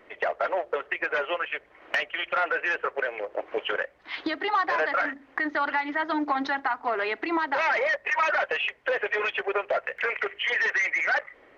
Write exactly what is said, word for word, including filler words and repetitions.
Alta. Nu, îmi strică de zonă și mi-am chinuit un an de zile să punem în funcțiune. E prima dată când, când se organizează un concert acolo, e prima dată. Da, e prima dată și trebuie să fie un început în toate. Sunt cincizeci de indignați